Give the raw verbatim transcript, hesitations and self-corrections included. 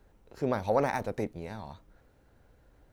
คือหมายความว่านายอาจจะติดอย่างเงี้ยหรอ